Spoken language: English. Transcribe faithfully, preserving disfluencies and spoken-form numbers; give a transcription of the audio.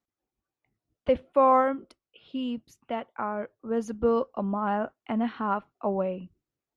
They formed heaps that are visible a mile and a half away.